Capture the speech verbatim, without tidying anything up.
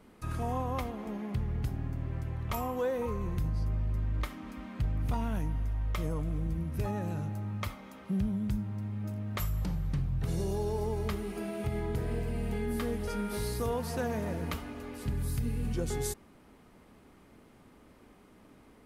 Call, always find him there. Mm. Oh, it makes him so sad just to see.